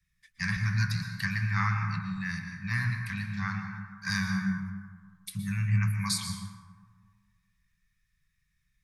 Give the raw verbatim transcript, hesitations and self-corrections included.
يعني احنا دلوقتي اتكلمنا عن اللبنان، اتكلمنا عن اللبنان هنا في مصر.